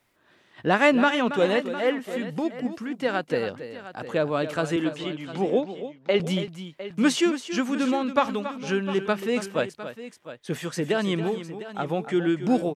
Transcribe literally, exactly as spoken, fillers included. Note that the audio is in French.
La reine Marie-Antoinette, elle, fut beaucoup plus terre-à-terre. Après avoir écrasé le pied du bourreau, elle dit « Monsieur, je vous demande pardon, je ne l'ai pas fait exprès. » Ce furent ses derniers mots avant que le bourreau